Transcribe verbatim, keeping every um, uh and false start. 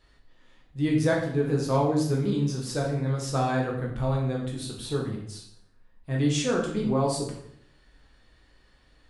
The executive is always the means of setting them aside or compelling them to subservience, and is sure to be well supported.